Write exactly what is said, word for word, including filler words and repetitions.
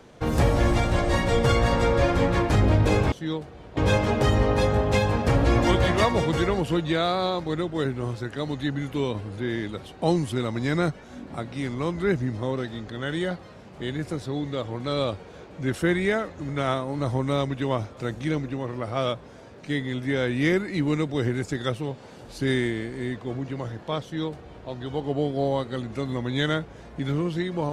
Continuamos, continuamos hoy ya, bueno, pues nos acercamos diez minutos de las once de la mañana aquí en Londres, misma hora que en Canarias, en esta segunda jornada de feria, una, una jornada mucho más tranquila, mucho más relajada que en el día de ayer, y bueno, pues en este caso se, eh, con mucho más espacio, aunque poco a poco va calentando la mañana, y nosotros seguimos